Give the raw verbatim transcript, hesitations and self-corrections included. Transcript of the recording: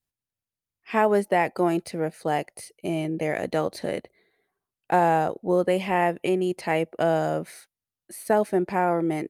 How is that going to reflect in their adulthood? Uh, will they have any type of self-empowerment